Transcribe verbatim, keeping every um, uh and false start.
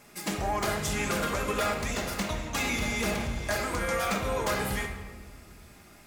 Everywhere I go, I feel